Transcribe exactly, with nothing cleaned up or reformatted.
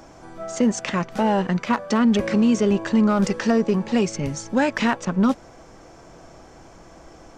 Since cat fur and cat dander can easily cling on to clothing places where cats have not